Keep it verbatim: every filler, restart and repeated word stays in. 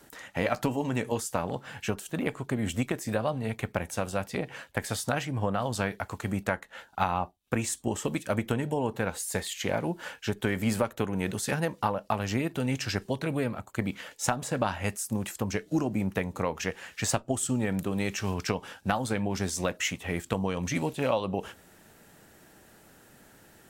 Hej, a to vo mne ostalo, že odvtedy ako keby vždy, keď si dávam nejaké predsavzatie, tak sa snažím ho naozaj ako keby tak a prispôsobiť, aby to nebolo teraz cez čiaru, že to je výzva, ktorú nedosiahnem, ale, ale že je to niečo, že potrebujem ako keby sám seba hecnúť v tom, že urobím ten krok, že, že sa posuniem do niečoho, čo naozaj môže zlepšiť, hej, v tom mojom živote, alebo